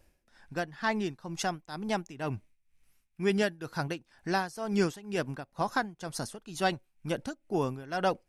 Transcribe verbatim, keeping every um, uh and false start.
gần hai nghìn không trăm tám mươi lăm tỷ đồng. Nguyên nhân được khẳng định là do nhiều doanh nghiệp gặp khó khăn trong sản xuất kinh doanh, nhận thức của người lao động